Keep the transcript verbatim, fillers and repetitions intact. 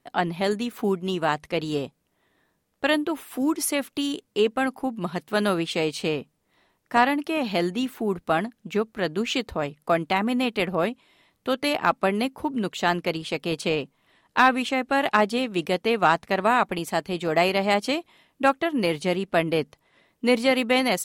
Unhealthy ફૂડની વાત કરીએ. પરંતુ ફૂડ સેફ્ટી એ પણ ખૂબ મહત્વનો વિષય છે, કારણ કે હેલ્ધી ફૂડ પણ જો પ્રદૂષિત હોય, કોન્ટેમિનેટેડ હોય, તો તે આપણને ખૂબ નુકસાન કરી શકે છે. આ વિષય પર આજે વિગતે વાત કરવા આપણી સાથે જોડાઈ રહ્યા છે ડોક્ટર નિર્જરી પંડિત. નિર્જરીબેન, એસ